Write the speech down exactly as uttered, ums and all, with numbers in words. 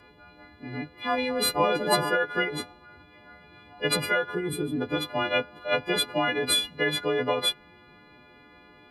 How do you respond to that? It's a fair criticism at this point. At, at this point, it's basically about